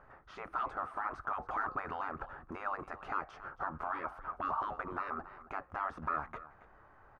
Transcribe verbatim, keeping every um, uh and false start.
She found her friends go partly limp, kneeling to catch her breath while helping them get theirs back.